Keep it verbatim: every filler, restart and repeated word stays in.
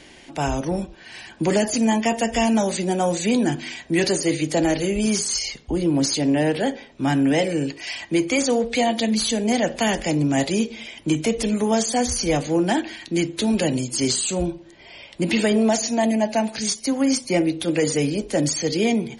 Paharoa, mbola tsy minangataka naoviana naoviana mihoatra izay vitanareo izy, hoy Monseigneur Manuel. Meteza ho mpianatra misionera tahaka ny Maria, ny tetiny loasasy avoana ny tondra ny Jesoa. Ny mpivahiny masina ny ona tamin'i Kristy hoy izy dia mitondra izay hitany sy reny